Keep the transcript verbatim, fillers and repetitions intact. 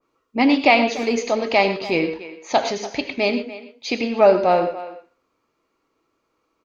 Many games released on the GameCube, such as Pikmin, Chibi-Robo!